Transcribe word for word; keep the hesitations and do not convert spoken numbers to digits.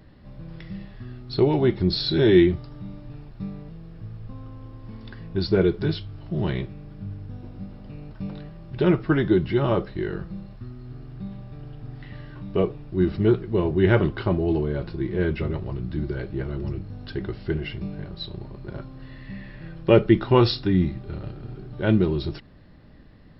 So what we can see is that at this point, we've done a pretty good job here. But we've, well, we haven't come all the way out to the edge. I don't want to do that yet. I want to take a finishing pass on that. But because the uh, end mill is a